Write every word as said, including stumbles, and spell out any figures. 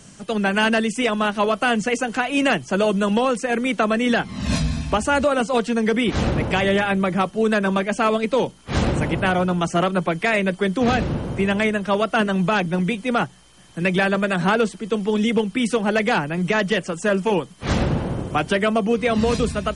Itong nananalisi ang mga kawatan sa isang kainan sa loob ng mall sa Ermita, Manila. Pasado alas otso ng gabi, nagkayayaan maghapunan ng mag-asawang ito. Sa gitna raw ng masarap na pagkain at kwentuhan, tinangay ng kawatan ang bag ng biktima na naglalaman ng halos pitong libong pisong halaga ng gadgets at cellphone. Matyagang mabuti ang modus na